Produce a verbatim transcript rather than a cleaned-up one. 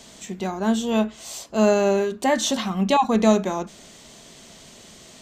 去钓，但是呃在池塘钓会钓的比较